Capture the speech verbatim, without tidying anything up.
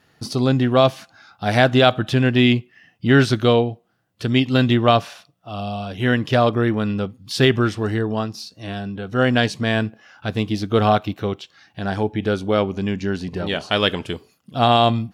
To Lindy Ruff, I had the opportunity years ago to meet Lindy Ruff uh, here in Calgary when the Sabres were here once, and a very nice man. I think he's a good hockey coach, and I hope he does well with the New Jersey Devils. Yeah, I like him too. Um,